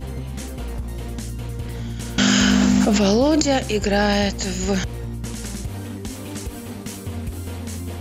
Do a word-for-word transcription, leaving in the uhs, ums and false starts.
Володя играет в